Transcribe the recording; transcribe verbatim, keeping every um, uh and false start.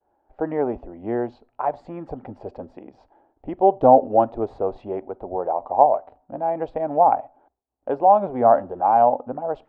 For nearly three years, I've seen some consistencies. People don't want to associate with the word alcoholic, and I understand why. As long as we aren't in denial, then my response